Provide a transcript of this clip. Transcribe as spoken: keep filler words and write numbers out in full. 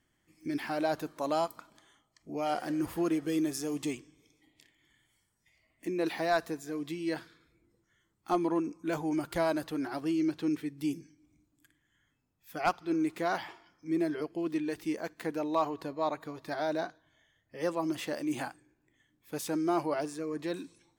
من حالات الطلاق والنفور بين الزوجين. إن الحياة الزوجية أمر له مكانة عظيمة في الدين، فعقد النكاح من العقود التي أكد الله تبارك وتعالى عظم شأنها، فسماه عز وجل